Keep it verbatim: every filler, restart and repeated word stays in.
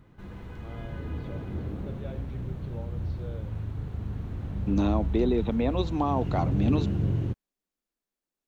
Não, beleza, menos mal, cara, menos